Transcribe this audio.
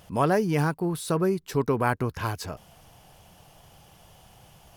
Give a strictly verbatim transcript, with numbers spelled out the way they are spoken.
मलाई यहाँको सबै छोटो बाटो थाहा छ।